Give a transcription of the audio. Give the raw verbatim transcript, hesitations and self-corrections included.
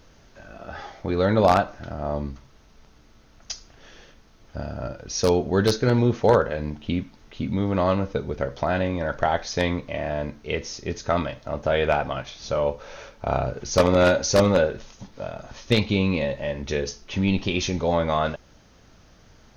uh, we learned a lot. Um, uh, so we're just going to move forward and keep keep moving on with it, with our planning and our practicing, and it's it's coming. I'll tell you that much. So uh, some of the some of the uh, thinking and, and just communication going on.